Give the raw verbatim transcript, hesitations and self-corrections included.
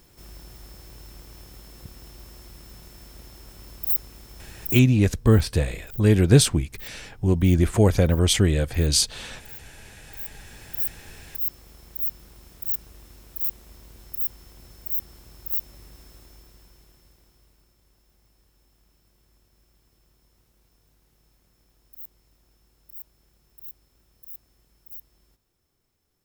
eightieth birthday. Later this week will be the fourth anniversary of his